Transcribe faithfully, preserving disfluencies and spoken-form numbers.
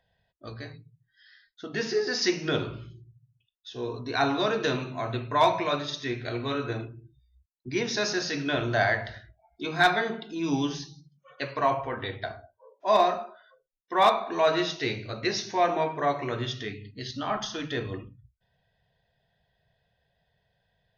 Okay, so this is a signal. So the algorithm or the proc logistic algorithm gives us a signal that you haven't used a proper data, or proc logistic or this form of proc logistic is not suitable